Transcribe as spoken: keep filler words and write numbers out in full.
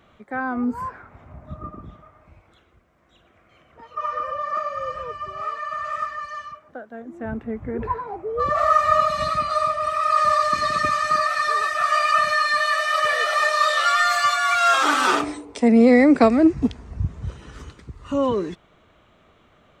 He comes. That don't sound too good. Can you hear him coming? Holy